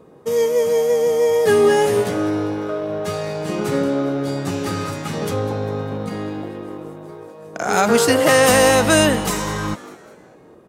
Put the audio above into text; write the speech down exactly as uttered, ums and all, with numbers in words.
I wish that heaven